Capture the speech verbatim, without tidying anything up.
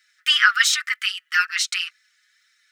ಅತಿ ಅವಶ್ಯಕತೆ ಇದ್ದಾಗಷ್ಟೇ.